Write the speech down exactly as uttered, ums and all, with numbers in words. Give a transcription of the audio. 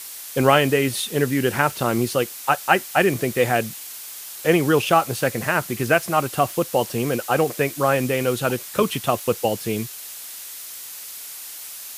And Ryan Day's interviewed at halftime. He's like, I, I, I didn't think they had any real shot in the second half because that's not a tough football team. And I don't think Ryan Day knows how to coach a tough football team.